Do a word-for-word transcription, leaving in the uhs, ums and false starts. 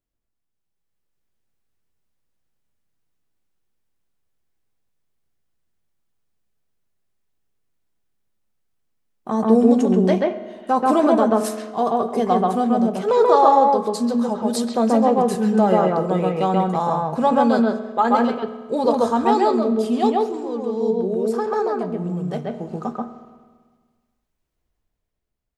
아, 아, 너무 너무 좋은데? 좋은데? 야, 야, 그러면 나, 그러면 나, 아, 아, 아, 오케이, 오케이, 나, 나, 그러면 나 그러면 나 캐나다도 진짜 캐나다도 가고 가고 싶다는 싶다는 생각이 생각이 든다, 든다, 야, 야, 너랑 너랑 얘기하니까. 얘기하니까. 그러면은, 그러면은, 만약에, 만약에, 어, 나 어, 나 가면은 뭐 가면은 뭐 기념품으로 기념품으로 뭐 뭐 살 만한 게 살만한 게 뭐 뭐 있는데? 있는데? 거기가? 거기가?